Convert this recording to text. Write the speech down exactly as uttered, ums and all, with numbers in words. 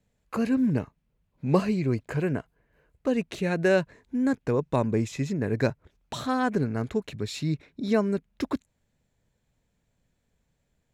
ꯀꯔꯝꯅ ꯃꯍꯩꯔꯣꯏ ꯈꯔꯅ ꯄꯔꯤꯈ꯭ꯌꯥꯗ ꯅꯠꯇꯕ ꯄꯥꯝꯕꯩ ꯁꯤꯖꯤꯟꯅꯔꯒ ꯐꯥꯗꯅ ꯅꯥꯟꯊꯣꯛꯈꯤꯕꯁꯤ ꯌꯥꯝꯅ ꯇꯨꯀꯠ